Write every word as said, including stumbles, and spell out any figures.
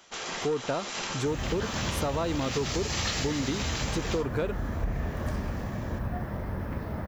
Kota, Jodhpur, Sawai Madhopur, Bundi, Chittorgarh